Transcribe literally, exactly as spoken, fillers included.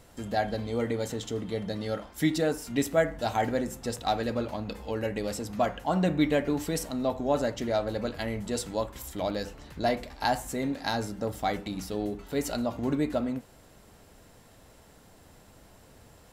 is that the newer devices should get the newer features despite the hardware is just available on the older devices. But on the beta two, face unlock was actually available and it just worked flawless, like as same as the five T. So face unlock would be coming